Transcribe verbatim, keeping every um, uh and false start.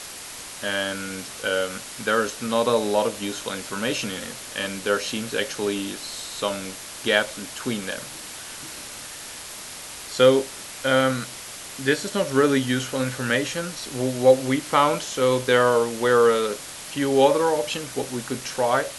and um, there's not a lot of useful information in it, and there seems actually some gaps between them. So um, this is not really useful information, what we found. So there were a few other options what we could try.